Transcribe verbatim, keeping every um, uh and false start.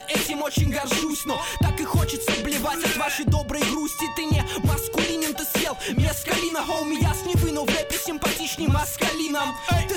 Этим очень горжусь, но так и хочется блевать от вашей доброй грусти. Ты не маскулинен, ты съел мескалина. Хоуми, я с Невы, но в рэпе симпатичней москалинам. Ты